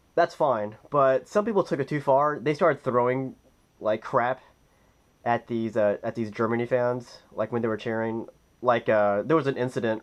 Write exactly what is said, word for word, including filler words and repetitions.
that's fine. But some people took it too far. They started throwing like crap at these uh, at these Germany fans, like when they were cheering. Like uh, there was an incident